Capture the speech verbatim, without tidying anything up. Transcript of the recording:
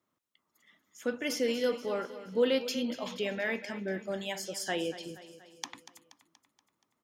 Fue precedido por "Bulletin of the American Begonia Society".